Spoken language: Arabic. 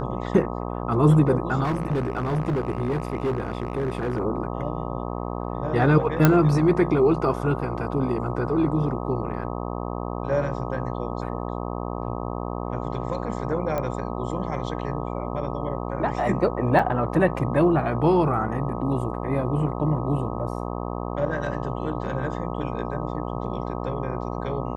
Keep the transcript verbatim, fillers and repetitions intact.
انا قصدي بدي... انا قصدي بدي... انا قصدي بديهيات في كده، عشان كده مش عايز اقول لك. اه لا يعني لو بجد. انا بذمتك لو قلت افريقيا انت هتقول لي، ما انت هتقول لي جزر القمر يعني. لا لا صدقني خالص برضه. انا كنت بفكر في دولة على ف- جذورها على شكل هندي، فعمال ادور بتاع لا كده. الدو... لا انا قلت لك الدولة عبارة عن عدة جزر، هي جزر القمر جزر بس. اه لا لا انت بتقول، انا لا فهمت اللي انا فهمته، انت قلت الدولة تتكون